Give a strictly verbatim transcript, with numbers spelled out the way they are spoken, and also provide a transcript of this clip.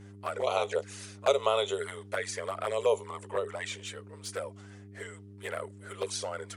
I had a manager, I had a manager who basically, and I, and I love him, I have a great relationship with him still, who, you know, who loves signing to